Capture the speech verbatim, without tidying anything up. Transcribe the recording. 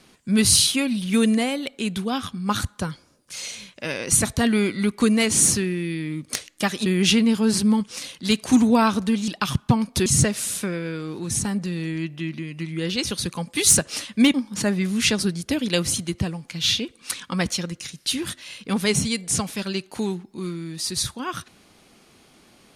Monsieur Lionel Édouard Martin. Euh, certains le, le connaissent euh, car il généreusement les couloirs de l'île arpente I C E F euh, au sein de, de, de l'U A G sur ce campus. Mais bon, savez-vous, chers auditeurs, il a aussi des talents cachés en matière d'écriture et on va essayer de s'en faire l'écho euh, ce soir.